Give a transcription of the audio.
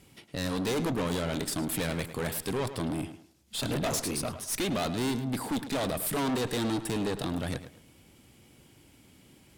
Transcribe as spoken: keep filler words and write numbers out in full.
Eh, och det går bra att göra liksom flera veckor efteråt om ni känner det. Bara skriva. Skriv bara, vi blir skitglada. Från det ena till det andra helt.